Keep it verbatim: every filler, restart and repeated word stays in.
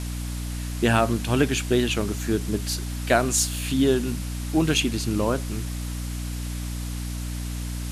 Wir haben tolle Gespräche schon geführt mit ganz vielen unterschiedlichen Leuten.